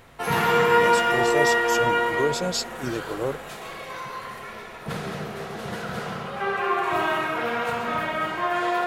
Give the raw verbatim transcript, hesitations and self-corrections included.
Las hojas son gruesas y de color